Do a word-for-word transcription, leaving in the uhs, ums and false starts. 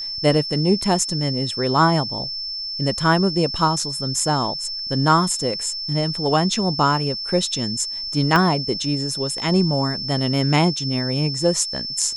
that if the New Testament is reliable, in the time of the apostles themselves, the Gnostics, an influential body of Christians, denied that Jesus was any more than an imaginary existence.